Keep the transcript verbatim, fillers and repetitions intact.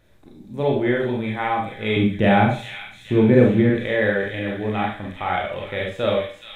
a little weird when we have a dash. We'll get a weird error and it will not compile. Okay, so